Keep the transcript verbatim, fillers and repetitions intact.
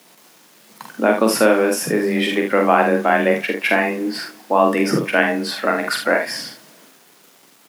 Local service is usually provided by electric trains, while diesel trains run express.